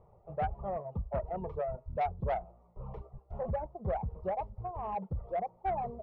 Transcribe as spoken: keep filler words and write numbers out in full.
dot com or Amazon dot black. So don't forget, get a pad, get a pen,